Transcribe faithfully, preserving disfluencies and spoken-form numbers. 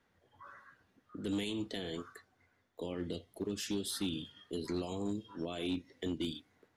The main tank, called the Kuroshio-C, is long, wide and deep.